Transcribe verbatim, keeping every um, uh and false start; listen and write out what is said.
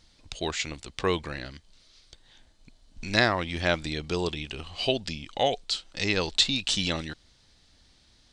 portion of the program. Now you have the ability to hold the Alt A L T key on your